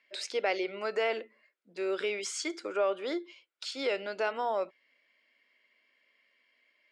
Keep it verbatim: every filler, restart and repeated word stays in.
tout ce qui est bah, les modèles de réussite aujourd'hui, qui notamment